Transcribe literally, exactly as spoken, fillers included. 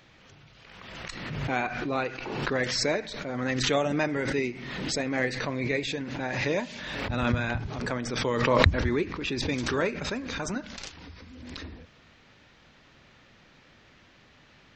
Uh, like Greg said, uh, my name is John. I'm a member of the Saint Mary's congregation uh, here, and I'm uh, I'm coming to the four o'clock every week, which has been great, I think, hasn't it?